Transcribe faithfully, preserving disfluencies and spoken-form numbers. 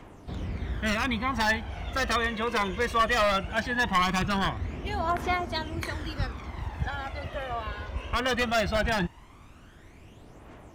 哎、欸，啊，你刚才在桃园球场被刷掉了，啊，现在跑来台中哦？因为我要现在加入兄弟的啦啦队队啊。啊，乐天把你刷掉。